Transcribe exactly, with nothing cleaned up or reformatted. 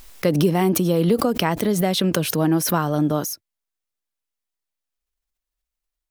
kad gyventi jai liko keturiasdešimt aštuonios valandos.